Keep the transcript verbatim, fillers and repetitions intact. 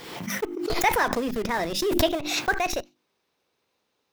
That's not police brutality. She's kicking it. Fuck that shit.